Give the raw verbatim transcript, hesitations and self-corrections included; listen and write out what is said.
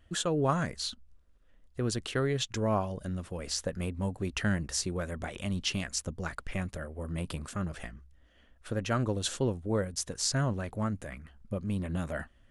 so wise?" There was a curious drawl in the voice that made Mowgli turn to see whether by any chance the Black Panther were making fun of him, for the jungle is full of words that sound like one thing but mean another.